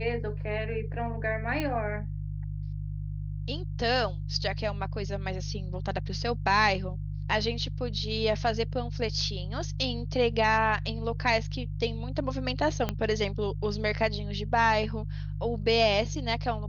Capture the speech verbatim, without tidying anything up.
eu quero ir para um lugar maior. Então, já que é uma coisa mais assim voltada para o seu bairro, a gente podia fazer panfletinhos e entregar em locais que tem muita movimentação. Por exemplo, os mercadinhos de bairro, ou o B S, né, que é um